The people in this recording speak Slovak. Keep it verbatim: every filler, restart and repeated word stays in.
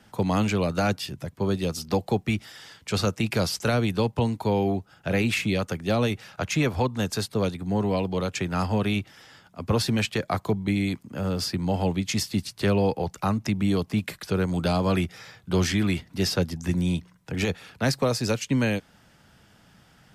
ako manžela dať, tak povediac, dokopy, čo sa týka stravy, doplnkov, rejší a tak ďalej. A či je vhodné cestovať k moru alebo radšej na hory. A prosím ešte, ako by si mohol vyčistiť telo od antibiotík, ktoré mu dávali do žily desať dní. Takže najskôr asi začneme